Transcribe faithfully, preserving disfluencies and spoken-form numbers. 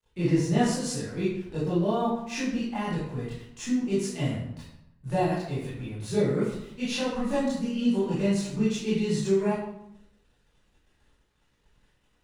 It is necessary that the law should be adequate to its end, that, if it be observed, it shall prevent the evil against which it is directed.